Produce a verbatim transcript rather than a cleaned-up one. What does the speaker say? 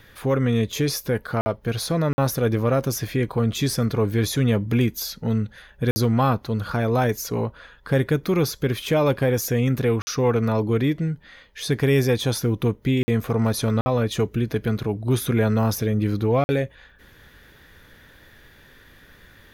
forme necesită ca persoana noastră adevărată să fie concisă într-o versiune blitz, un rezumat, un highlights, o caricatură superficială care să intre ușor în algoritm și să creeze această utopie informațională cioplită pentru gusturile noastre individuale,